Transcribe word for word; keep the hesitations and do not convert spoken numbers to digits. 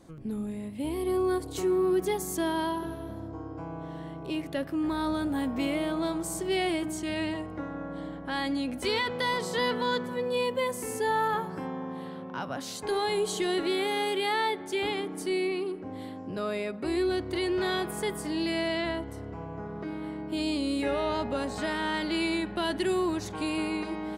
Но я верила в чудеса, их так мало на белом свете. Они где-то живут в небесах, а во что еще верят дети? Но ей было тринадцать лет, и ее обожали подружки.